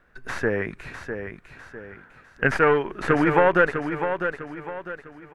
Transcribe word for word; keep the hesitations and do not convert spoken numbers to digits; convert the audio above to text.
sake, sake, sake. And so, so we've all done. So we've all done. So we've all done. So we've.